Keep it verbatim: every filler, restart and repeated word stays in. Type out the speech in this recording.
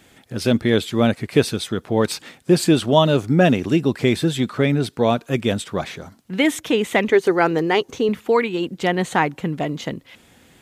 As N P R's Joanna Kakissis reports, this is one of many legal cases Ukraine has brought against Russia. This case centers around the nineteen forty-eight Genocide Convention.